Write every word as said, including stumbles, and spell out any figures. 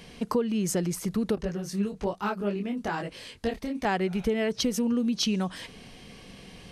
e con l'I S A, l'Istituto per lo Sviluppo Agroalimentare, per tentare di tenere acceso un lumicino